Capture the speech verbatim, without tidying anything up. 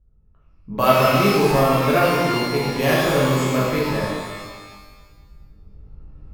ਬਾਦਾਮੀ ਗੁਫਾ ਮੰਦਰਾਂ ਵਿੱਚੋਂ ਇੱਕ ਜੈਨ ਧਰਮ ਨੂੰ ਸਮਰਪਿਤ ਹੈ।